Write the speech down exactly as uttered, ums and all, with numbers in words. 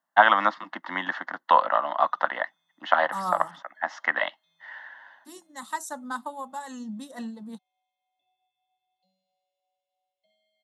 أغلب الناس ممكن تميل لفكرة طائر أنا أكتر يعني، مش عارف الصراحة، آه. بس أنا حاسس كده يعني. أكيد حسب ما هو بقى البيئة اللي بي